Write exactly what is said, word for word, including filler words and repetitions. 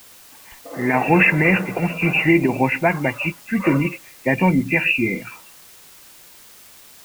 La roche-mère est constituée de roches magmatiques plutoniques datant du Tertiaire.